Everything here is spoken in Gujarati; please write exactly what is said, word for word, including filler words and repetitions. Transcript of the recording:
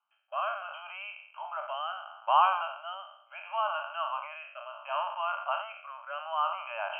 બાળ મંજૂરી, ધૂમ્રપાન, બાળ લગ્ન, વિધવા લગ્ન વગેરે સમસ્યાઓ પર અનેક પ્રોગ્રામો આવી ગયા છે.